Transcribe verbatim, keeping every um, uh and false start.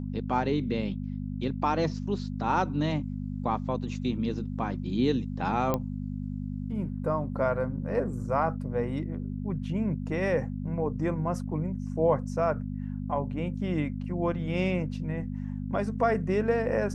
reparei bem. Ele parece frustrado, né? Com a falta de firmeza do pai dele e tal. Então, cara, é exato, velho. O Jim quer um modelo masculino forte, sabe? Alguém que, que o oriente, né? Mas o pai dele é, é